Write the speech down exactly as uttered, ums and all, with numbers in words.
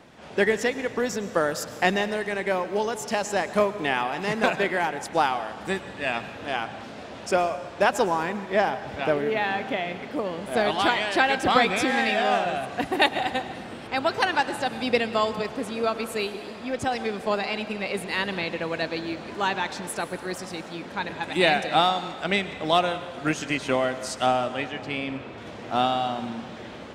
They're going to take me to prison first, and then they're going to go, well, let's test that Coke now, and then they'll figure out it's flour. Yeah, yeah. So that's a line, yeah. Yeah, we, yeah okay, cool. Yeah, so try, yeah, try not to break too many laws. Yeah. And what kind of other stuff have you been involved with? Because you obviously, you were telling me before that anything that isn't animated or whatever, you live action stuff with Rooster Teeth, you kind of have a hand in. Yeah, um, I mean, a lot of Rooster Teeth shorts, uh, Laser Team, um,